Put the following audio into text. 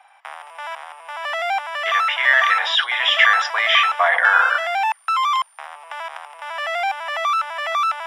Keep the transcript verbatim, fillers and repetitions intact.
It appeared in a Swedish translation by Er.